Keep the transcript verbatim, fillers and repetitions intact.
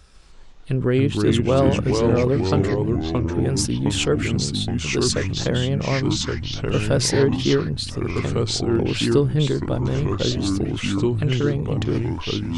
Enraged, Enraged as well as, well as in other countries against the usurpations of the sectarian army, profess their adherence to the king, but were still hindered by many prejudices from entering into